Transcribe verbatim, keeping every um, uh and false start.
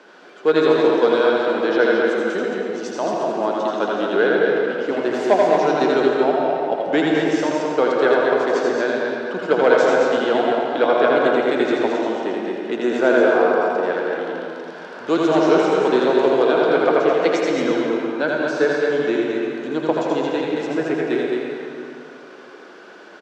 soit des entrepreneurs qui ont déjà une structure existante, qui ont un titre individuel, et qui ont des forts enjeux de développement en bénéficiant de toute leur expérience professionnelle, toute leur relation client, qui leur a permis de détecter des opportunités et des valeurs à apporter à la vie. D'autres enjeux sont pour des entrepreneurs qui peuvent partir ex nihilo d'un concept, d'une idée, d'une opportunité qu'ils ont détectée